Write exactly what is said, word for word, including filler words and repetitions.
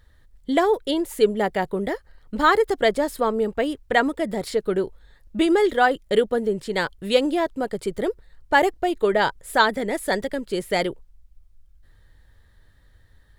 Love in Shimla కాకుండా, భారత ప్రజాస్వామ్యంపై ప్రముఖ దర్శకుడు బిమల్ రాయ్ రూపొందించిన వ్యంగ్యాత్మక చిత్రం పరఖ్ పై కూడా సాధన సంతకం చేశారు.